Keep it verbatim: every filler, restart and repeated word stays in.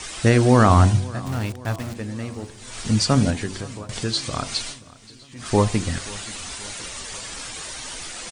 Day wore on, at night having been enabled in some measure to collect his thoughts, forth again.